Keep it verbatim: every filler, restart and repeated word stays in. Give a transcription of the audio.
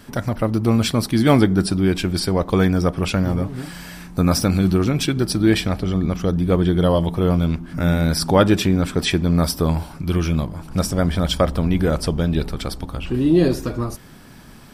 Tak naprawdę Dolnośląski Związek decyduje, czy wysyła kolejne zaproszenia do, do następnych drużyn, czy decyduje się na to, że na przykład liga będzie grała w okrojonym e, składzie, czyli na przykład siedemnastodrużynowa. Nastawiamy się na czwartą ligę, a co będzie, to czas pokaże. Czyli nie jest tak nas.